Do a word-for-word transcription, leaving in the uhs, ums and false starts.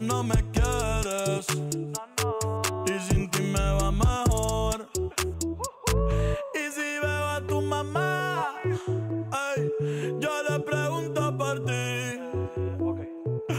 No me quieres y sin ti me va mejor. Y si veo a tu mamá, ey, yo le pregunto por ti.